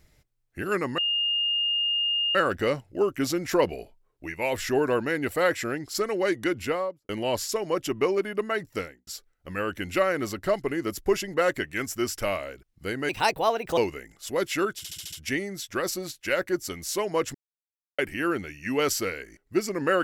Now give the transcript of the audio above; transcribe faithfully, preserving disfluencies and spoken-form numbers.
Here in America, work is in trouble. We've offshored our manufacturing, sent away good jobs, and lost so much ability to make things. American Giant is a company that's pushing back against this tide. They make high-quality clothing, sweatshirts, jeans, dresses, jackets, and so much more right here in the U S A. Visit American